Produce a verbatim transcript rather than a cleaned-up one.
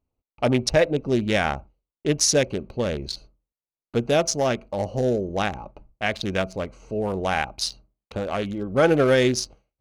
I mean, technically, yeah, it's second place, but that's like a whole lap. Actually, that's like four laps. You're running a race,